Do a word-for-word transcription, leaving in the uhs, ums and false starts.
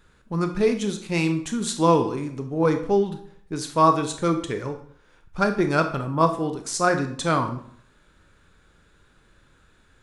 When the pages came too slowly, the boy pulled his father's coat-tail, piping up in a muffled, excited tone,